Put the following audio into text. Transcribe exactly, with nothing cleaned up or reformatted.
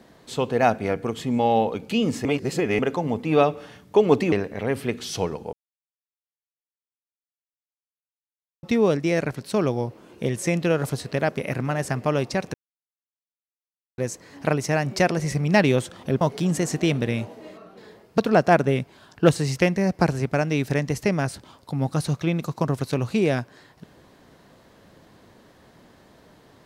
Reflexoterapia el próximo quince de septiembre con motivo, con motivo del reflexólogo. Con motivo del Día del Reflexólogo, el Centro de Reflexoterapia Hermana de San Pablo de Chartres realizarán charlas y seminarios el quince de septiembre. A cuatro de la tarde, los asistentes participarán de diferentes temas, como casos clínicos con reflexología,